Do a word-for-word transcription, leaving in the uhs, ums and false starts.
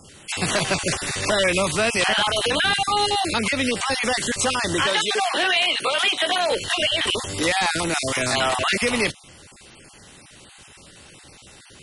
Fair enough then, yeah. I'm giving you plenty of extra time because you... Yeah, I don't know, yeah. I'm giving you...